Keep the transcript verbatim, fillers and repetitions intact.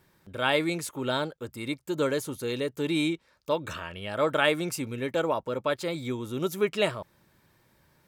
Driving स्कूलान अतिरिक्त धडे सुचयले तरी तो घाणयारो ड्रायव्हिंग सिम्युलेटर वापरपाचें येवजूनच विटलें हांव.